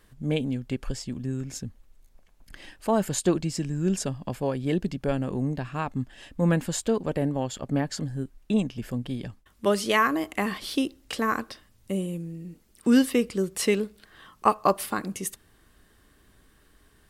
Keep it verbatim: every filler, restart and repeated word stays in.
maniodepressiv lidelse. For at forstå disse lidelser og for at hjælpe de børn og unge, der har dem, må man forstå, hvordan vores opmærksomhed egentlig fungerer. Vores hjerne er helt klart øh, udviklet til at opfange de